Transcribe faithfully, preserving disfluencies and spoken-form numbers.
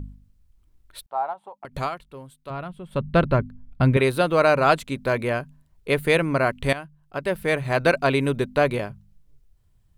ਸਤਾਰਾਂ ਸੌ ਅਠਾਹਠ ਤੋਂ ਸਤਾਰਾਂ ਸੌ ਸੱਤਰ ਤੱਕ ਅੰਗਰੇਜ਼ਾਂ ਦੁਆਰਾ ਰਾਜ ਕੀਤਾ ਗਿਆ, ਇਹ ਫਿਰ ਮਰਾਠਿਆਂ ਅਤੇ ਫਿਰ ਹੈਦਰ ਅਲੀ ਨੂੰ ਦਿੱਤਾ ਗਿਆ।